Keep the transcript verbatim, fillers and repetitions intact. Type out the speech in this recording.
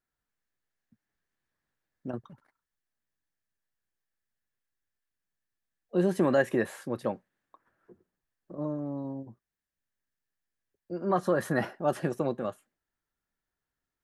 なんかお味噌汁も大好きです。もちろん。うーん。ん、ま、そうですね。まさにそう思ってます。